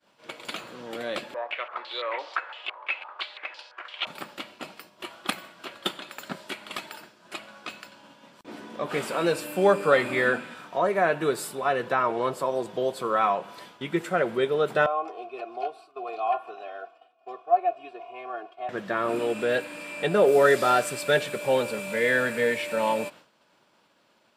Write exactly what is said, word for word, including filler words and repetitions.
Alright, back up we go. Okay, so on this fork right here, all you gotta do is slide it down once all those bolts are out. You could try to wiggle it down and get it most of the way off of there. We're probably going to have to use a hammer and tap it down a little bit. And don't worry about it, suspension components are very, very strong.